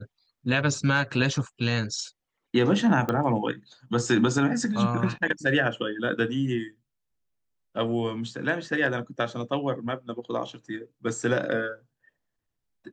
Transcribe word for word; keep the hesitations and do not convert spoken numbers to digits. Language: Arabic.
لعبة اسمها كلاش اوف كلانس. يا باشا انا بلعب على الموبايل. بس بس انا بحس كلاش اوف كلانس اه. حاجه سريعه شويه، لا ده دي. او مش، لا مش سريعه، ده انا كنت عشان اطور مبنى باخد عشر ايام بس لا.